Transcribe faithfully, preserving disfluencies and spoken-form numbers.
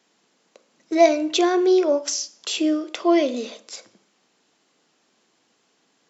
Then Johnny walks to toilet.